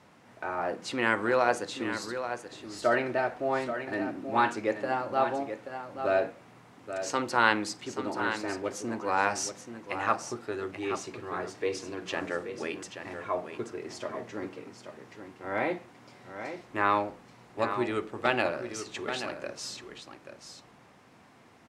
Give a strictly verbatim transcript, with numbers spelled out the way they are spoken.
Uh, she I mean I realized that she, was, I realized that she was starting at that point starting and that point wanted to get to that level, to get to that level but, but sometimes people sometimes don't understand what's in the glass, what's in the glass and how quickly their B A C can rise based on their gender, weight, and how quickly they started drinking. Started drinking. All right. All right. Now, what now, can we do to prevent a situation like this? Situation like this.